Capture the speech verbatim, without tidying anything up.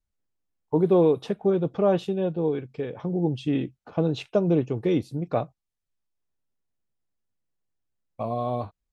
거기도 체코에도 프라하 시내도 이렇게 한국 음식 하는 식당들이 좀 꽤 있습니까? 아,